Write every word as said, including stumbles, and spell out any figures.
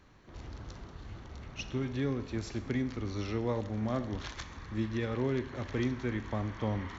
Что делать, если принтер зажевал бумагу? Видеоролик о принтере Pantone.